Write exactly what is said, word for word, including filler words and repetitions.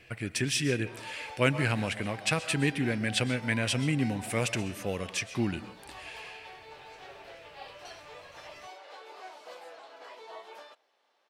tilsiger det. Brøndby har måske nok tabt til Midtjylland, men, som, men er som minimum første udfordrer til guldet.